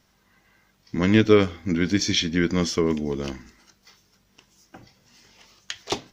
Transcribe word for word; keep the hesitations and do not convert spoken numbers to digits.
Монета две тысячи девятнадцатого года.